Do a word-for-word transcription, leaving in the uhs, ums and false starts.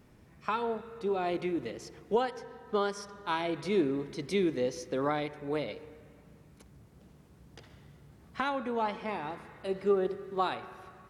How do I do this? What must I do to do this the right way? How do I have a good life?